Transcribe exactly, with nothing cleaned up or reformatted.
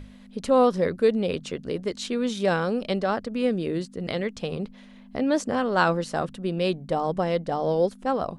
He told her good-naturedly that she was young and ought to be amused and entertained, and must not allow herself to be made dull by a dull old fellow.